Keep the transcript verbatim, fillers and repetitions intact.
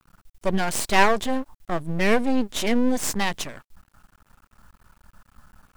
The nostalgia of nervy Jim the Snatcher.